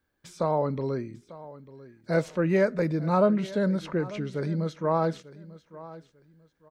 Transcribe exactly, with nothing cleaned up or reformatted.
saw and believed. As for yet they did not understand the Scriptures, that he must rise